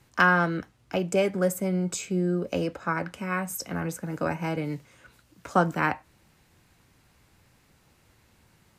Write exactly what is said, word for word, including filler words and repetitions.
Um, I did listen to a podcast, and I'm just going to go ahead and plug that